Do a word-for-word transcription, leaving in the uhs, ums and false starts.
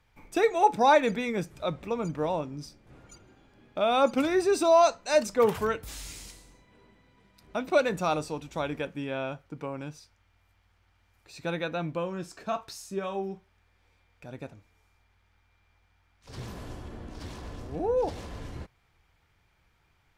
Take more pride in being a, a bloomin' bronze. Uh, please, your sword. Let's go for it. I'm putting in Tyler Sword to try to get the uh, the bonus. Because you gotta get them bonus cups, yo. Gotta get them. Ooh.